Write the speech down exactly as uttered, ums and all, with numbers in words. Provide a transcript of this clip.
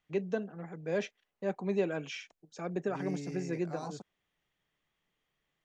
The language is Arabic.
جدا انا ما بحبهاش، هي كوميديا القلش، ساعات بتبقى حاجه دي مستفزه جدا قعدت اصلا.